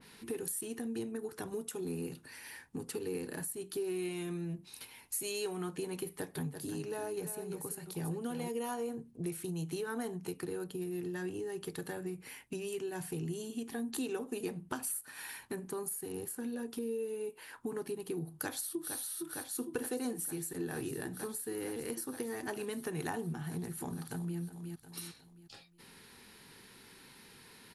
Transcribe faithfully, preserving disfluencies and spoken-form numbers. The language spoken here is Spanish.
pero sí también me gusta mucho leer, mucho leer. Así que mm, sí, uno tiene que estar tranquila y haciendo cosas que a uno le agraden. Definitivamente creo que la vida hay que tratar de vivirla feliz y tranquilo y en paz. Entonces, eso es la que uno tiene que buscar sus, sus, sus preferencias en la vida. Entonces, eso te alimenta en el alma, en el fondo también, también, también. también.